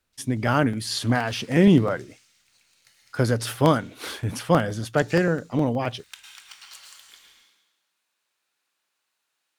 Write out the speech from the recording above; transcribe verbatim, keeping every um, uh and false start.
Ngannou smash anybody because it's fun. It's fun. As a spectator, I'm going to watch it.